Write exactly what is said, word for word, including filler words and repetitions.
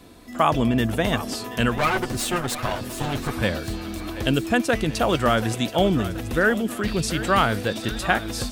problem in advance and arrive at the service call fully prepared. And the Pentec IntelliDrive is the only variable frequency drive that detects,